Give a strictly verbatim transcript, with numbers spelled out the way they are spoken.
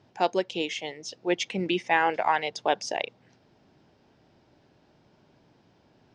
publications which can be found on its website.